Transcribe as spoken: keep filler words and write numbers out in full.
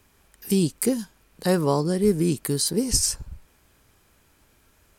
Vike, dei var der i vikeusvis.